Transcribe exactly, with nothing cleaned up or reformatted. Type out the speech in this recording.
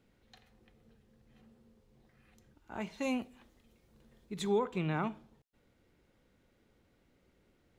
I think it's working now.